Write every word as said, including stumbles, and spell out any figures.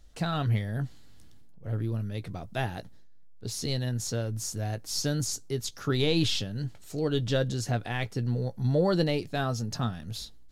com here, whatever you want to make about that. But C N N says that since its creation, Florida judges have acted more, more than eight thousand times.